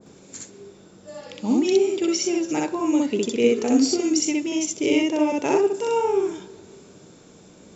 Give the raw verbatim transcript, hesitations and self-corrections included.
Умереть у всех знакомых, и теперь танцуем все вместе этого торта.